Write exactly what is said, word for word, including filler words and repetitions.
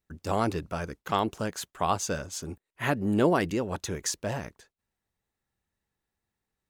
were daunted by the complex process and had no idea what to expect.